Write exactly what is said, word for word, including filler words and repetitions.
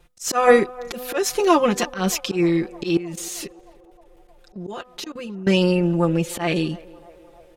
So the first thing I wanted to ask you is, what do we mean when we say